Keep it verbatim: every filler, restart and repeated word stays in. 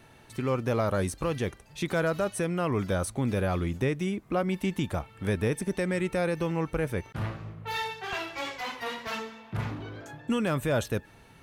de la Rise Project și care a dat semnalul de ascundere a lui Daddy la Mititica. Vedeți câte merite are domnul prefect. Nu ne-am fi așteptat